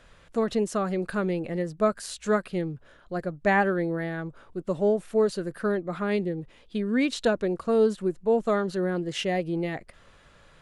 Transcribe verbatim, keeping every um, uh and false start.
Thornton saw him coming, and as Buck struck him like a battering ram with the whole force of the current behind him, he reached up and closed with both arms around the shaggy neck.